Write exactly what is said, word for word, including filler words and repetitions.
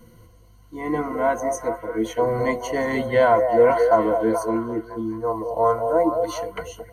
یه نمونه از این سفارش اونه که یه ابزار خبررسانی بینام آنلاین داشته باشه.